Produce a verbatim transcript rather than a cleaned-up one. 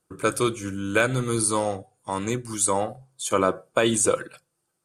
Le plateau du Lannemezan en Ébouzan sur la Païssole.